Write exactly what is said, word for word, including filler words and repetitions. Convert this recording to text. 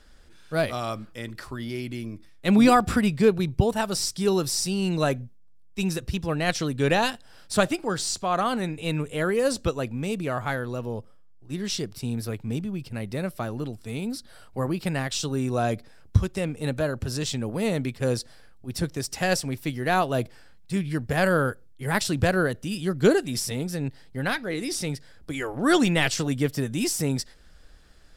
right? Um, and creating, and we are pretty good. We both have a skill of seeing like things that people are naturally good at. So I think we're spot on in in areas, but like maybe our higher level leadership teams, like maybe we can identify little things where we can actually like put them in a better position to win because we took this test and we figured out like, dude, you're better. You're actually better at the, you're good at these things and you're not great at these things, but you're really naturally gifted at these things.